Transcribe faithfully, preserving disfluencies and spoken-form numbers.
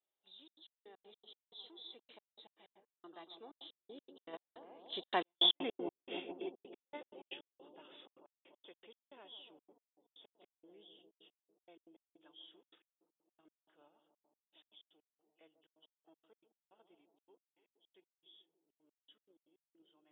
législation secrète d'engagement qui traverse les mois et les jours parfois. Cette respiration, cette musique, elle met un souffle dans le corps, chaque son, elle danse entre les cordes et les peaux, ce qui, dans nos souvenirs, nous emmène